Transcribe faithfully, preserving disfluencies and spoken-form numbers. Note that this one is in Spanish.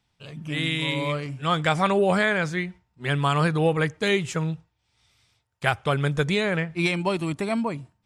Y, no, en casa no hubo Genesis. Mi hermano sí tuvo PlayStation, que actualmente tiene. ¿Y Game Boy? ¿Tuviste Game Boy?